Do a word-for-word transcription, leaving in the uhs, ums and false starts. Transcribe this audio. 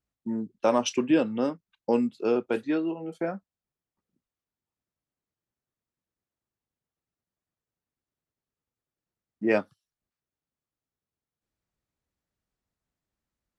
danach studieren, ne? Und, äh, bei dir so ungefähr? Ja.